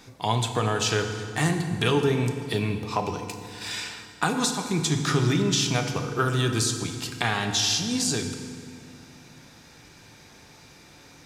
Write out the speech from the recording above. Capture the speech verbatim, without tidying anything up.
entrepreneurship, and building in public. I was talking to Colleen Schnettler earlier this week, and she's a